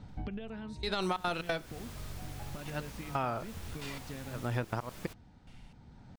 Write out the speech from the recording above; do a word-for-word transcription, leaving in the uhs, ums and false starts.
Pendarahan sedan var pada resi uh, den heter